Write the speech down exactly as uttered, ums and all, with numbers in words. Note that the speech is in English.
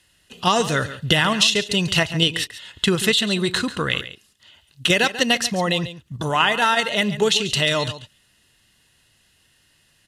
other downshifting techniques to efficiently recuperate. Get up the next morning, bright-eyed and bushy-tailed,